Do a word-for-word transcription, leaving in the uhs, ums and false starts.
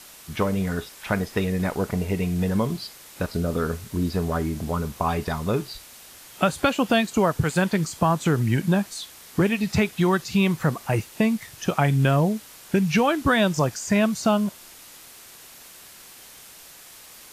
joining or trying to stay in the network and hitting minimums. That's another reason why you'd want to buy downloads. A special thanks to our presenting sponsor, Mutinex. Ready to take your team from I think to I know? Then join brands like Samsung,